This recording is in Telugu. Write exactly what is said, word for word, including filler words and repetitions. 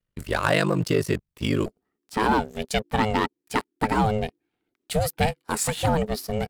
వ్యాయామం చేసే తీరు చాలా విచిత్రంగా, చెత్తగా ఉంది. చూస్తే అసహ్యం అనిపిస్తుంది.